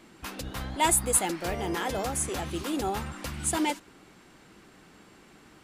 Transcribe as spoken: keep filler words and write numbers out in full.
Last December nanalo si Avellino sa Met